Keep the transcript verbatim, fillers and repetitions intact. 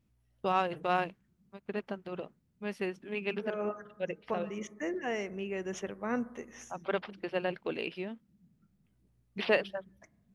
Suave, suave. No me quede tan duro. Ese es Miguel de Pero Cervantes, ¿sabes? respondiste la de Miguel de Ah, Cervantes. pero pues que sale al colegio. Esa- esa-